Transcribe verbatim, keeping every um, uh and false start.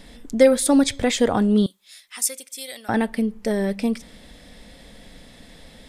there was so much pressure on me. حسيت كتير إنه أنا كنت كنت